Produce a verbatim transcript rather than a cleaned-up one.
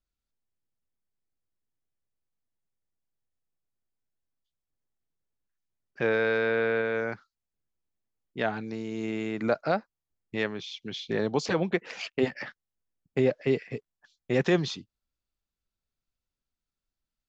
آه يعني لا، هي مش مش يعني، بص هي ممكن، هي هي هي, هي, هي تمشي.